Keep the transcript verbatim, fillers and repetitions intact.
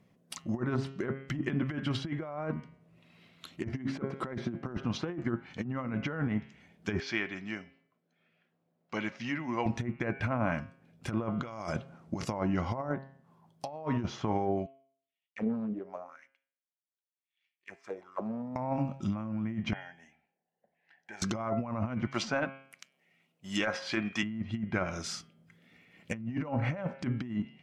Where does every individual see God? If you accept Christ as your personal Savior and you're on a journey, they see it in you. But if you don't take that time to love God with all your heart, all your soul, and all your mind, it's a long, lonely journey. Does God want one hundred percent? Yes, indeed, he does. And you don't have to be